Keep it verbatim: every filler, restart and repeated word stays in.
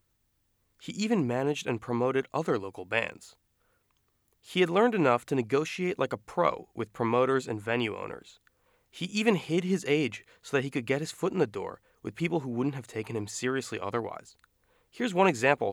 He even managed and promoted other local bands. He had learned enough to negotiate like a pro with promoters and venue owners. He even hid his age so that he could get his foot in the door with people who wouldn't have taken him seriously otherwise. Here's one example